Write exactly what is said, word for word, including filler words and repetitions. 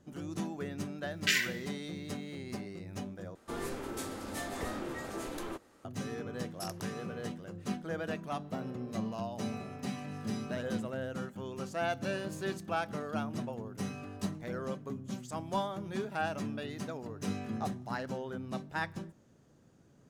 Through the wind and the rain, they'll clippity-clop, clippity-clop, clippity-clopping along. There's a letter full of sadness, it's black around the border. A pair of boots for someone who had 'em made to order. A Bible in the pack,